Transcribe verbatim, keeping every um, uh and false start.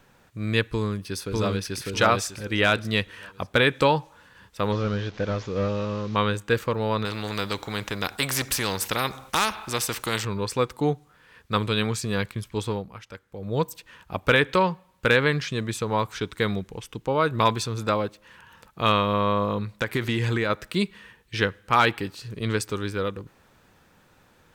neplníte svoje záväzky včas, riadne a preto samozrejme, že teraz uh, máme zdeformované zmluvné dokumenty na iks ypsilon strán a zase v konečnom dôsledku nám to nemusí nejakým spôsobom až tak pomôcť a preto prevenčne by som mal k všetkému postupovať, mal by som si dávať uh, také výhliadky, že aj keď investor vyzerá dobre.